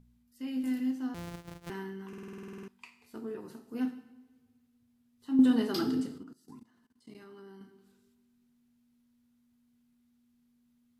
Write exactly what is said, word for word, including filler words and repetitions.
세일을 해서 써보려고 샀고요. 참전해서 만든 제품 같습니다. 제형은